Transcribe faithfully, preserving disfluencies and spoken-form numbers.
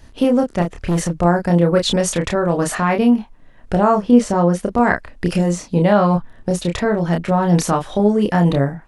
He looked at the piece of bark under which Mister Turtle was hiding, but all he saw was the bark, because, you know, Mister Turtle had drawn himself wholly under.